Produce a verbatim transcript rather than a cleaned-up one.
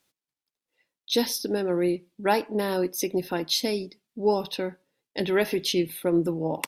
Just a memory, right now it signified shade, water, and a refuge from the war.